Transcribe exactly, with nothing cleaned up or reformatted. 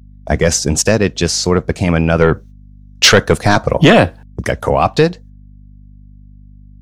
I guess instead it just sort of became another trick of capital. Yeah. It got co-opted.